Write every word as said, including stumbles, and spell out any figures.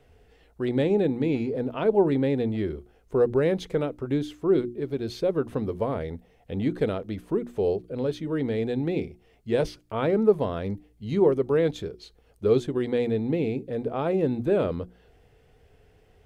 Remain in me, and I will remain in you. For a branch cannot produce fruit if it is severed from the vine, and you cannot be fruitful unless you remain in me. Yes, I am the vine, you are the branches. Those who remain in me, and I in them,